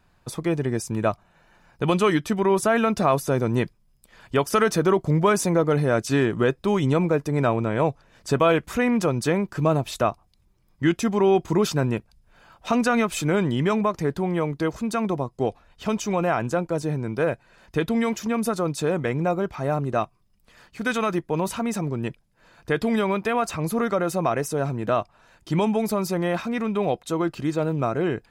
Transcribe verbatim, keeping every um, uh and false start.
소개해드리겠습니다. 네, 먼저 유튜브로 사일런트 아웃사이더님. 역사를 제대로 공부할 생각을 해야지 왜 또 이념 갈등이 나오나요? 제발 프레임 전쟁 그만합시다. 유튜브로 브로시나님. 황장엽 씨는 이명박 대통령 때 훈장도 받고 현충원에 안장까지 했는데 대통령 추념사 전체의 맥락을 봐야 합니다. 휴대전화 뒷번호 삼이삼구님. 대통령은 때와 장소를 가려서 말했어야 합니다. 김원봉 선생의 항일운동 업적을 기리자는 말을